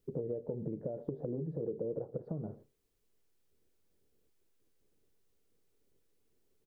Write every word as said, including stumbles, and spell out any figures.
que podría complicar su salud y sobre todo otras personas.